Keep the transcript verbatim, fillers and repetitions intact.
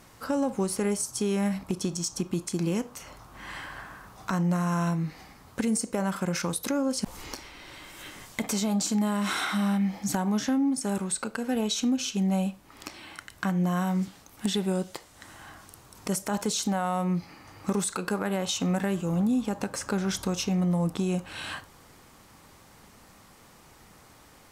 В возрасте пятидесяти пяти лет. Она, в принципе, она хорошо устроилась. Эта женщина замужем за русскоговорящим мужчиной. Она живет в достаточно русскоговорящем районе. Я так скажу, что очень многие